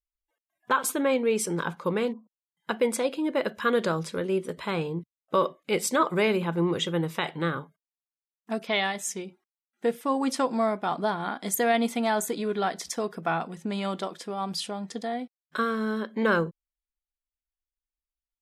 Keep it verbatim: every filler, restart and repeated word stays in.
That's the main reason that I've come in. I've been taking a bit of Panadol to relieve the pain, but it's not really having much of an effect now. Okay, I see. Before we talk more about that, is there anything else that you would like to talk about with me or Doctor Armstrong today? Uh, no.